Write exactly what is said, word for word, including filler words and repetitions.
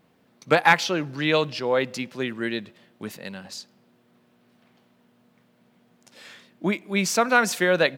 but actually real joy deeply rooted within us. We we sometimes fear that